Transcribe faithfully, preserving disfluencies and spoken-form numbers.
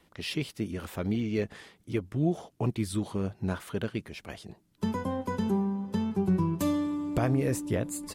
Geschichte, ihre Familie, ihr Buch und die Suche nach Friederike sprechen. Bei mir ist jetzt